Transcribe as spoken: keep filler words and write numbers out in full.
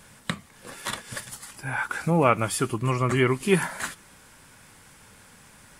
Так, ну ладно, все, тут нужно две руки.